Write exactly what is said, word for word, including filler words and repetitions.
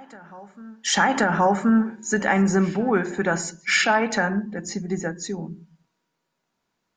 Scheiterhaufen, Scheiterhaufen sind ein Symbol für das Scheitern der Zivilisation.